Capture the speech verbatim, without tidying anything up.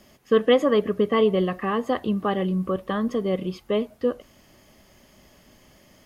Sorpresa dai proprietari della casa, impara l'importanza del rispetto